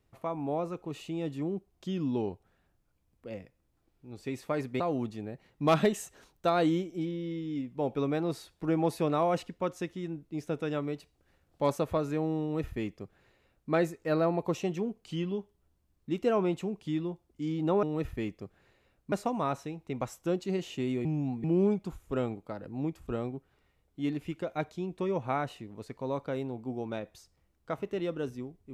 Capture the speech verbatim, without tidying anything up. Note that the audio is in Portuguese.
A famosa coxinha de um quilo. É, não sei se faz bem à saúde, né? Mas tá aí e, bom, pelo menos pro emocional, acho que pode ser que instantaneamente possa fazer um efeito. Mas ela é uma coxinha de um quilo, literalmente um quilo, e não é um efeito. Mas é só massa, hein? Tem bastante recheio, muito frango, cara, muito frango. E ele fica aqui em Toyohashi, você coloca aí no Google Maps, Cafeteria Brasil.